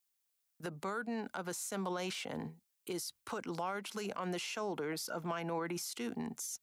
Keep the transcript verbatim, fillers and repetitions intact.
The burden of assimilation is put largely on the shoulders of minority students.